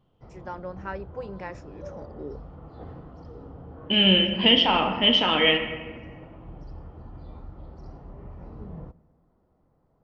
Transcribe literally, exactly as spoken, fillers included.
制当中，它不应该属于宠物。嗯，很少很少人。